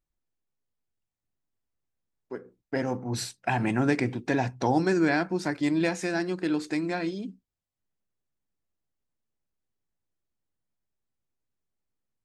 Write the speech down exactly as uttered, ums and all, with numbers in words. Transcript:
Pues, pero pues a menos de que tú te las tomes, ¿verdad? Pues a quién le hace daño que los tenga ahí.